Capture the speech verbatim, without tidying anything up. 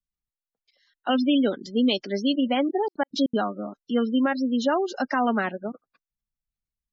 Els dilluns, dimecres i divendres vaig a ioga i els dimarts i dijous a Cala Amarga.